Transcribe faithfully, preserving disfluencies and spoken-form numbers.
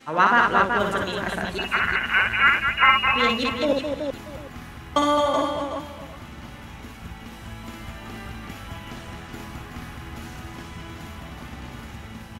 เพราะว่าแบบเราควรจะมีภาษาอังกฤษเรียนญี่ปุ่นโอ้